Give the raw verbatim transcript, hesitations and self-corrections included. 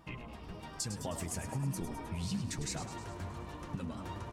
将花费在工作与应酬上，那么